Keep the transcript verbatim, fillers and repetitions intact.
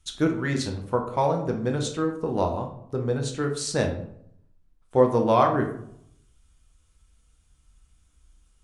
It's good reason for calling the minister of the law the minister of sin, for the law